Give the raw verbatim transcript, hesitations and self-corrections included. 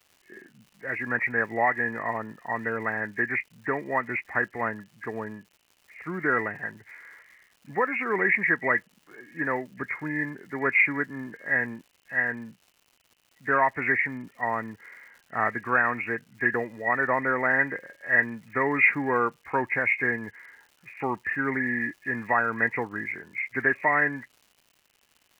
as you mentioned, they have logging on, on their land. They just don't want this pipeline going through their land. What is the relationship like, you know, between the Wet'suwet'en and and their opposition on uh, the grounds that they don't want it on their land, and those who are protesting for purely environmental reasons? Do they find